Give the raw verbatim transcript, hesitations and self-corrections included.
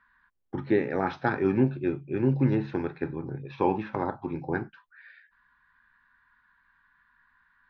Porque lá está, eu, nunca, eu, eu não conheço a Mercadona, eu só ouvi falar por enquanto.